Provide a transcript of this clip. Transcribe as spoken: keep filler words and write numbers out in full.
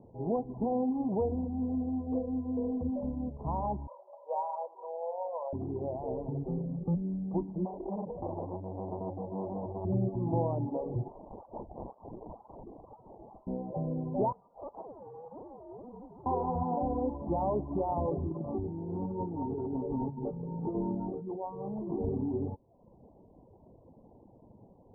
我曾为他下诺言，不知什么能小小的心希望你